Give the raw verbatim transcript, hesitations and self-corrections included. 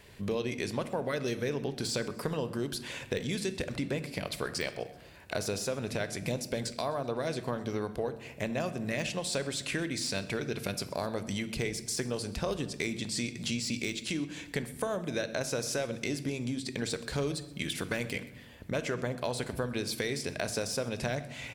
The ability is much more widely available to cybercriminal groups that use it to empty bank accounts, for example. S S seven attacks against banks are on the rise, according to the report, and now the National Cybersecurity Center, the defensive arm of the U K's Signals Intelligence Agency, G C H Q, confirmed that S S seven is being used to intercept codes used for banking. Metro Bank also confirmed it has faced an S S seven attack